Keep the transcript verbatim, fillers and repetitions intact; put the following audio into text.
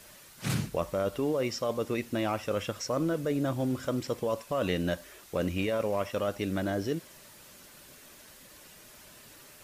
وفاة وإصابة اثني عشر شخصا بينهم خمسة أطفال وانهيار عشرات المنازل